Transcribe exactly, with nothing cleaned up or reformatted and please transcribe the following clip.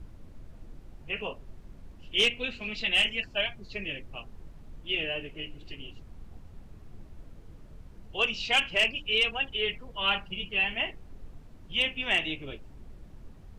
देखो एक कोई फंक्शन है, ये सारा क्वेश्चन दे रखा, ये है देखो क्वेश्चन ये, और शर्त है कि ए one A to are three क्या है, ये क्यों है, देखो भाई